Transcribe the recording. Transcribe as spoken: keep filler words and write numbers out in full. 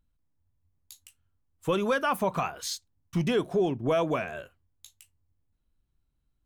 For the weather forecast, today cold well well.